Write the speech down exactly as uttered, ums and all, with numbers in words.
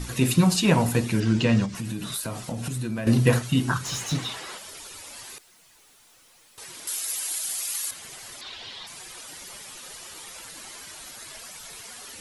financière en fait que je gagne en plus de tout ça, en plus de ma liberté artistique.